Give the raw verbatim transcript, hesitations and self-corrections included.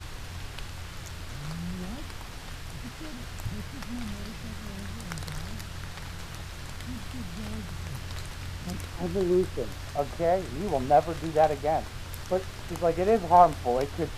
Evolution, okay? You will never do that again. But she's like, it is harmful. It could